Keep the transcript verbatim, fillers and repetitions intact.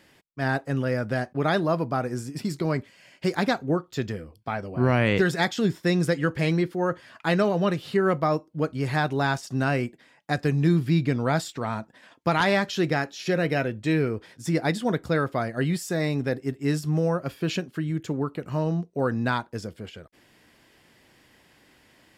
Matt and Leia, that what I love about it is he's going, hey, I got work to do, by the way. Right. There's actually things that you're paying me for. I know I want to hear about what you had last night at the new vegan restaurant, but I actually got shit I got to do. See, I just want to clarify. Are you saying that it is more efficient for you to work at home or not as efficient?